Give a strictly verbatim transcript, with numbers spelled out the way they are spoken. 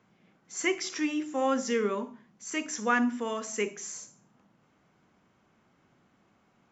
six three four zero six one four six.